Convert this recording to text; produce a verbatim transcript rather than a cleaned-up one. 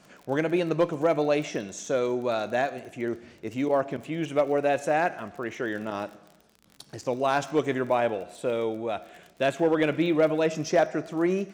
We're going to be in the book of Revelation, so uh, that if you if you are confused about where that's at, I'm pretty sure you're not. It's the last book of your Bible, so uh, that's where we're going to be, Revelation chapter three.